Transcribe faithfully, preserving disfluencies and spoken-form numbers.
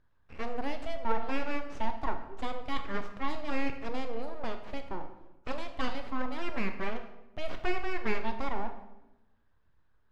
અંગ્રેજી બોલનારા ક્ષેત્રો જેમ કે ઓસ્ટ્રેલિયા અને ન્યૂ મેક્સિકો અને કેલિફોર્નિયામાં પણ પિસ્તાના વાવેતરો